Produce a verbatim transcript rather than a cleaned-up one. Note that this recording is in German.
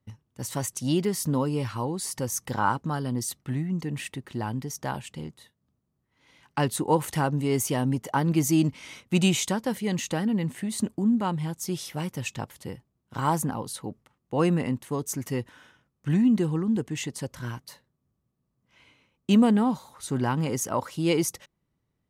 dass fast jedes neue Haus das Grabmal eines blühenden Stück Landes darstellt? Allzu oft haben wir es ja mit angesehen, wie die Stadt auf ihren steinernen Füßen unbarmherzig weiterstapfte, Rasen aushob, Bäume entwurzelte, blühende Holunderbüsche zertrat. Immer noch, solange es auch her ist,